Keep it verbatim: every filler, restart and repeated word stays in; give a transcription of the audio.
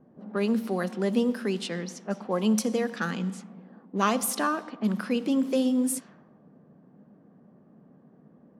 bring forth living creatures according to their kinds, livestock and creeping things,